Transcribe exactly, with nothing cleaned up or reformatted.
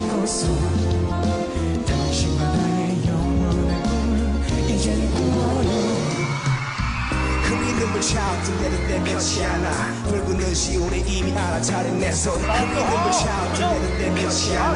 차오르는 내 몇이 하나 붉은 눈시 오래 이미 알아 차린 내 손 흑이 눈물 차오르는 내 몇이 하나